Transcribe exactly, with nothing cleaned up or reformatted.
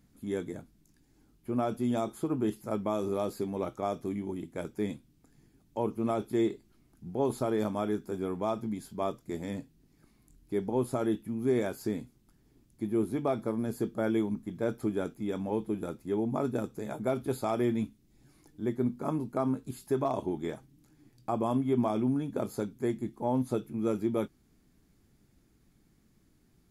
किया गया। चुनाचे यहाँ अक्सर बेशतर बाज़ हज़रात से मुलाकात हुई, वो ये कहते हैं, और चुनाचे बहुत सारे हमारे तजुर्बात भी इस बात के हैं कि बहुत सारे चूज़े ऐसे कि जो ज़िबा करने से पहले उनकी डेथ हो जाती है, मौत हो जाती है, वो मर जाते हैं। अगरचे सारे नहीं, लेकिन कम कम इश्तिबाह हो गया। अब हम ये मालूम नहीं कर सकते कि कौन सा चूज़ा ज़िबा